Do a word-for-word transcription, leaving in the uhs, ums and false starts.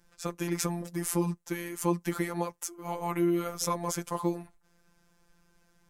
Så att det är liksom det är fullt, fullt i schemat. Har du samma situation?